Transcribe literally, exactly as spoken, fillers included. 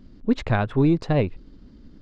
Which cards will you take?